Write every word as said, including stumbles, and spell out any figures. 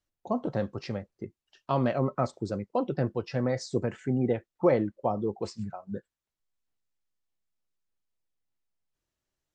Quanto tempo ci metti? Ah, me- ah, scusami, quanto tempo ci hai messo per finire quel quadro così grande?